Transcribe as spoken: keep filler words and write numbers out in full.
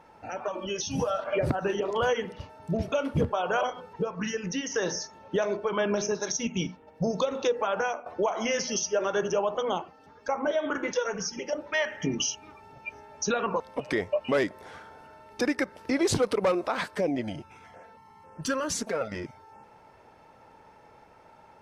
atau Yeshua yang ada yang lain, bukan kepada Gabriel Jesus yang pemain Manchester City, bukan kepada Wak Yesus yang ada di Jawa Tengah, karena yang berbicara di sini kan Petrus. Silakan Pak. Oke, baik. Jadi ini sudah terbantahkan ini, jelas sekali.